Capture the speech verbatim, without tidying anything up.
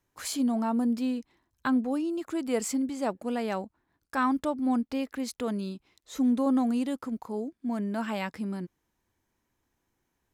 खुसि नङामोन दि आं बयनिख्रुइ देरसिन बिजाब गलायाव "काउन्ट अफ मन्टे क्रिस्ट'नि" सुंद' नङि रोखोमखौ मोननो हायाखैमोन।